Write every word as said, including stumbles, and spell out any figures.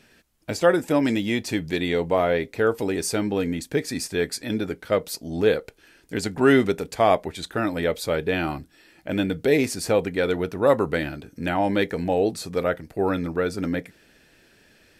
I started filming the YouTube video by carefully assembling these pixie sticks into the cup's lip. There's a groove at the top, which is currently upside down, and then the base is held together with the rubber band. Now I'll make a mold so that I can pour in the resin and make